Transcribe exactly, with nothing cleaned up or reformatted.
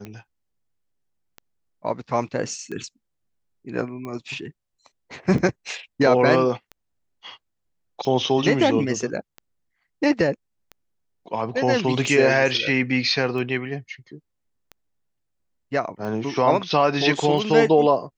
herhalde. Abi tam tersi isteriz. İnanılmaz bir şey. Ya ben Orada konsolcu muyuz neden orada da? mesela? Neden? Abi Neden konsoldaki bilgisayar her mesela? şeyi bilgisayarda oynayabiliyorum çünkü. Ya Yani bu şu an ama sadece konsolun konsolda verdiği olan